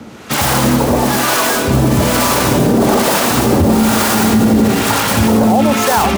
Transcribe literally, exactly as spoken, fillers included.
Almost out.